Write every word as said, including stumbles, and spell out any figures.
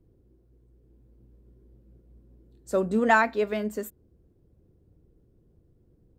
So do not give in to